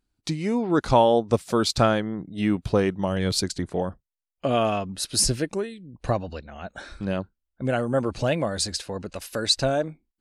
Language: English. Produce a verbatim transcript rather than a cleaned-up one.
Do you recall the first time you played Mario sixty-four? Um, specifically, probably not. No. I mean, I remember playing Mario sixty-four, but the first time,